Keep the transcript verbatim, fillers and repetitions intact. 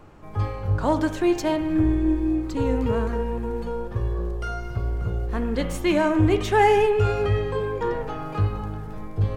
Called the three ten to Yuma, and it's the only train